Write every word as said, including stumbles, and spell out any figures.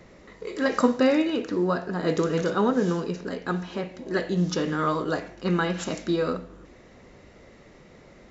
like comparing it to what like I don't enjoy I want to know if like I'm happy like in general like am I happier